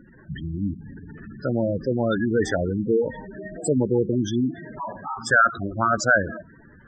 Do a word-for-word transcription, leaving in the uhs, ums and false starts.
比喻，这么这么一个小人国，这么多东西，加同花菜，